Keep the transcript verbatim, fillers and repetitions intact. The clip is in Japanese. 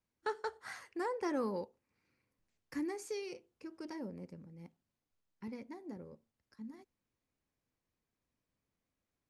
なんだろう。悲しい曲だよね、でもね。あれ、なんだろう。悲し